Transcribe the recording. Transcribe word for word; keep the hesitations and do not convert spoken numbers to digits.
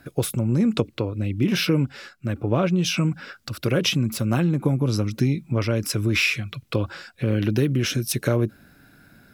основним, тобто найбільшим, найповажнішим, то в Туреччині національний конкурс завжди вважається вище. Тобто людей більше цікавить